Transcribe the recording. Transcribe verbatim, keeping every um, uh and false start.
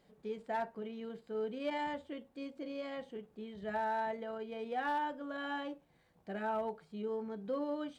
Ті сакурію сурєшуть, ті срєшуть, ті жалює яглай, трауксюм душ